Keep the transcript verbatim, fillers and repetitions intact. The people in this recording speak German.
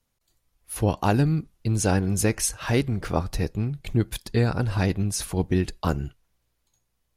Vor allem in seinen sechs Haydn-Quartetten knüpft er an Haydns Vorbild an.